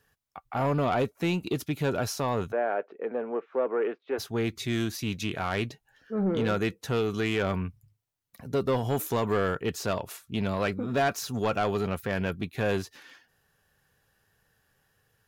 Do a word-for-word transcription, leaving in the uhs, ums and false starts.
I don't know. I think it's because I saw that, and then with Flubber, it's just way too C G I'd. Mm-hmm. You know, they totally um, the the whole Flubber itself. You know, like mm-hmm. that's what I wasn't a fan of because